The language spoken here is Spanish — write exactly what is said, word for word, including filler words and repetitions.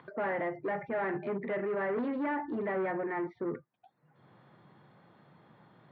cuadras, las que van entre Rivadavia y la Diagonal Sur.